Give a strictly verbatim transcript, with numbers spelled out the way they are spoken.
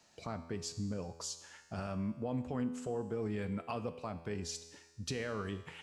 plant-based milks, um, one point four billion other plant-based dairy.